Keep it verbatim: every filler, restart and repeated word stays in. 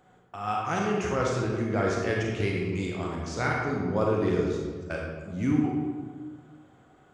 Uh, I'm interested in you guys educating me on exactly what it is that you